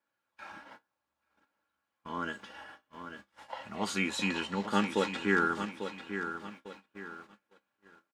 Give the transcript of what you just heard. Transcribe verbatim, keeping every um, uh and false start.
on it, on it. And also you see there's no conflict here, conflict here, conflict here.